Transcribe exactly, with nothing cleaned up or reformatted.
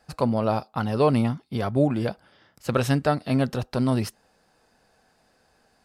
como la anedonia y abulia se presentan en el trastorno distal.